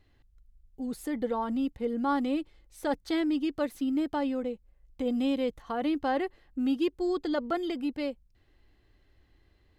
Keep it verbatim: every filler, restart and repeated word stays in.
उस डरौनी फिल्मा ने सच्चैं मिगी परसीने पाई ओड़े ते न्हेरे थाह्रें पर मिगी भूत लब्भन लगी पे।